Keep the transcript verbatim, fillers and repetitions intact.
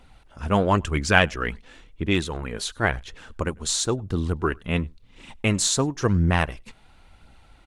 I don't want to exaggerate. It is only a scratch, but it was so deliberate and and so dramatic.